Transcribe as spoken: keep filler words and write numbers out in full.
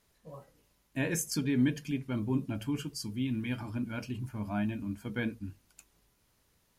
Er ist zudem Mitglied beim Bund Naturschutz sowie in mehreren örtlichen Vereinen und Verbänden.